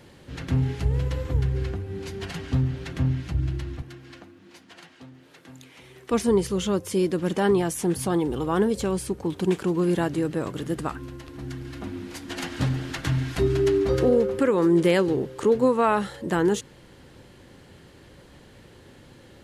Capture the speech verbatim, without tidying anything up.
Poštovani slušalci, dobar dan, ja sam Sonja Milovanović, ovo su Kulturni krugovi Radio Beograda dva. U prvom delu krugova danas